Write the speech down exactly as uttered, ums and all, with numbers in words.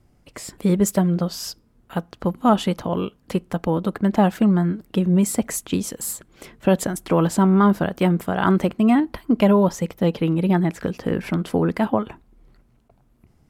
Vi bestämde oss att på varsitt håll titta på dokumentärfilmen Give Me Sex Jesus för att sen stråla samman för att jämföra anteckningar, tankar och åsikter kring renhetskultur från två olika håll.